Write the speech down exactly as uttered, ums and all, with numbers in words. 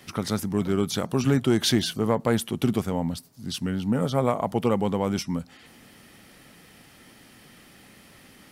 Ο Καλτσάς στην πρώτη ερώτηση απλώς λέει το εξής. Βέβαια, πάει στο τρίτο θέμα μας της σημερινής μέρας, αλλά από τώρα μπορούμε να το απαντήσουμε.